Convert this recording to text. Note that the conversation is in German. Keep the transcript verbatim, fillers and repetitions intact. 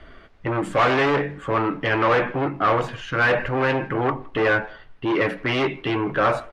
Im Falle von erneuten Ausschreitungen droht der DFB den Gastgeber